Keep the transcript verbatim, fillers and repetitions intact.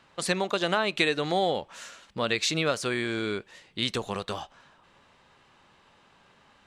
専門家じゃないけれども、まあ、歴史にはそういういいところと